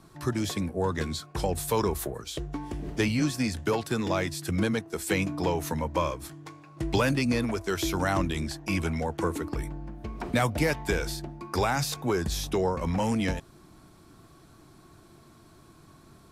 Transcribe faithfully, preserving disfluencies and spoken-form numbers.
producing organs called photophores. They use these built-in lights to mimic the faint glow from above, blending in with their surroundings even more perfectly. Now get this, glass squids store ammonia